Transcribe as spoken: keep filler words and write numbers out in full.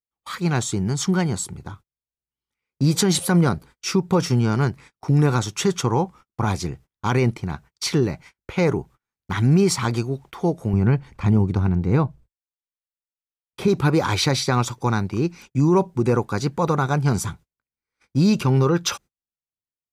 확인할 수 있는 순간이었습니다. 이천십삼 년 슈퍼주니어는 국내 가수 최초로 브라질, 아르헨티나, 칠레, 페루, 남미 사 개국 투어 공연을 다녀오기도 하는데요. K-팝이 아시아 시장을 석권한 뒤 유럽 무대로까지 뻗어나간 현상. 이 경로를 처...